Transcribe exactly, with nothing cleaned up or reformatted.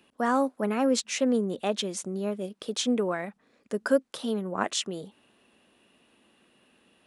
Well, when I was trimming the edges near the kitchen door, the cook came and watched me.